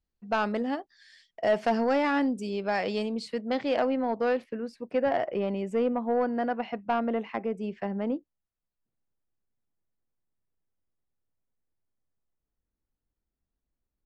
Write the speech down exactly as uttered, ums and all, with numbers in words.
بعملها. آه، فهواية عندي بقى، يعني مش في دماغي قوي موضوع الفلوس وكده، يعني زي ما هو ان انا بحب اعمل الحاجة دي، فاهماني؟